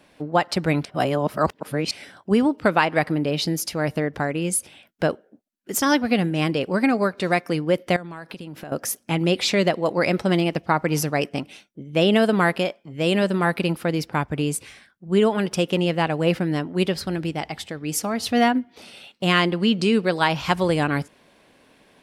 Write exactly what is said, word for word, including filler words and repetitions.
what to bring to Wai'olo for free. We will provide recommendations to our third parties, but it's not like we're going to mandate. We're going to work directly with their marketing folks and make sure that what we're implementing at the property is the right thing. They know the market. They know the marketing for these properties. We don't want to take any of that away from them. We just want to be that extra resource for them. And we do rely heavily on our